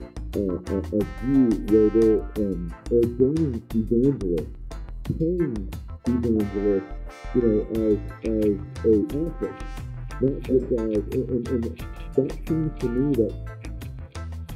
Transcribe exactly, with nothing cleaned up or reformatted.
uh, a, a view where they're um, ordaining evangelists, paying evangelists, you know, as as a office, not just as, and, and, and that seems to me that